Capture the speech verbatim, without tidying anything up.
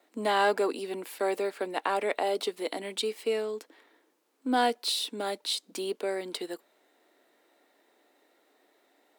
Now go even further from the outer edge of the energy field, much, much deeper into the